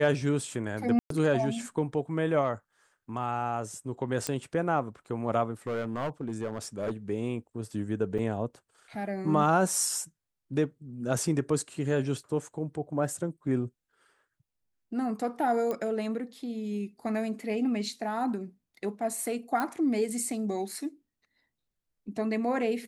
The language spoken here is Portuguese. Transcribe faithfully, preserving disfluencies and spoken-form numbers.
reajuste, né? Foi Depois do reajuste bom. ficou um pouco melhor. Mas no começo a gente penava, porque eu morava em Florianópolis e é uma cidade bem, custo de vida bem alto. Caramba. Mas, de, assim, depois que reajustou, ficou um pouco mais tranquilo. Não, total. Eu, eu lembro que quando eu entrei no mestrado, eu passei quatro meses sem bolsa. Então demorei